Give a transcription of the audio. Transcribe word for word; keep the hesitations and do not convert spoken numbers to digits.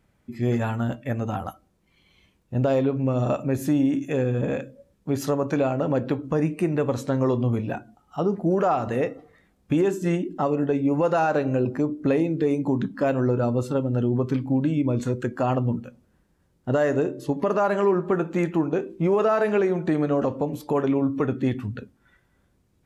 ാണ് എന്നതാണ്. എന്തായാലും മെസ്സി വിശ്രമത്തിലാണ്, മറ്റു പരിക്കിൻ്റെ പ്രശ്നങ്ങളൊന്നുമില്ല. അതുകൂടാതെ പി എസ് ജി അവരുടെ യുവതാരങ്ങൾക്ക് പ്ലെയിൻ ടൈം കൊടുക്കാനുള്ള ഒരു അവസരം എന്ന രൂപത്തിൽ കൂടി ഈ മത്സരത്തെ കാണുന്നുണ്ട്. അതായത് സൂപ്പർ താരങ്ങൾ ഉൾപ്പെടുത്തിയിട്ടുണ്ട്, യുവതാരങ്ങളെയും ടീമിനോടൊപ്പം സ്ക്വാഡിൽ ഉൾപ്പെടുത്തിയിട്ടുണ്ട്.